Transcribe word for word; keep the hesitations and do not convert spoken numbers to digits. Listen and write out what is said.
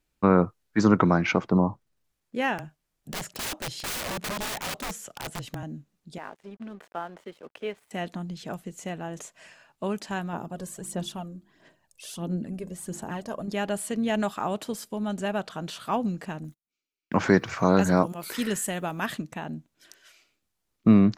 Äh, wie so eine Gemeinschaft immer. Ja, das glaube ich. Obwohl die Autos, also ich meine, ja, siebenundzwanzig, okay, es zählt noch nicht offiziell als Oldtimer, aber das ist ja schon, schon ein gewisses Alter. Und ja, das sind ja noch Autos, wo man selber dran schrauben kann. Auf jeden Fall, Also wo ja. man vieles selber machen kann. Mhm.